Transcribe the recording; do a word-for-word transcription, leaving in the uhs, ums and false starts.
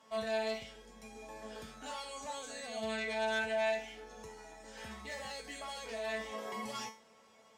all day. Love rose, oh my God, hey. Yeah, that be my guy.